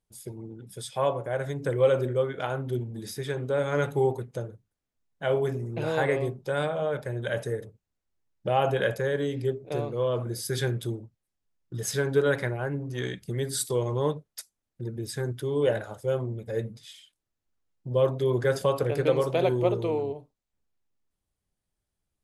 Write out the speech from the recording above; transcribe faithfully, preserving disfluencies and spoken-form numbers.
في في اصحابك، عارف انت الولد اللي هو بيبقى عنده البلاي ستيشن ده؟ انا كو كنت انا اول اه حاجه اه جبتها كان الاتاري. بعد الاتاري جبت اللي اه هو بلاي ستيشن اتنين. البلاي ستيشن ده أنا كان عندي كميه اسطوانات للبلاي ستيشن اتنين يعني حرفيا ما تعدش. برضو جت فتره كان كده بالنسبة برضو. لك برضو